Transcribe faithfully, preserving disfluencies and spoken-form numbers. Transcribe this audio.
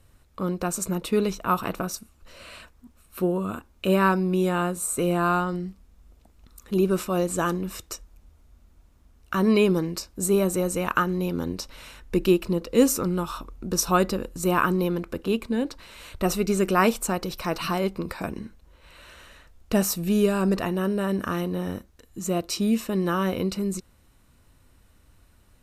Und das ist natürlich auch etwas, wo er mir sehr liebevoll, sanft, annehmend, sehr, sehr, sehr annehmend begegnet ist und noch bis heute sehr annehmend begegnet, dass wir diese Gleichzeitigkeit halten können, dass wir miteinander in eine sehr tiefe, nahe, intensive